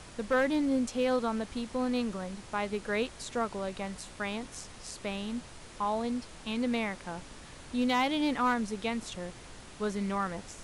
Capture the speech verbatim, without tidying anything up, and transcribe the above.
The burden entailed on the people in England by the great struggle against France, Spain, Holland, and America, united in arms against her, was enormous.